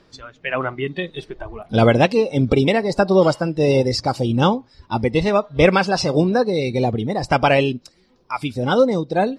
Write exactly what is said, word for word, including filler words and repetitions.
Se espera un ambiente espectacular. La verdad que en primera, que está todo bastante descafeinado, apetece ver más la segunda que, que la primera. Hasta para el aficionado neutral